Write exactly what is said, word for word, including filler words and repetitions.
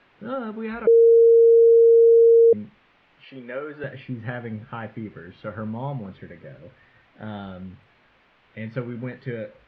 Uh, we had a... She knows that she's having high fevers, so her mom wants her to go. Um, and so we went to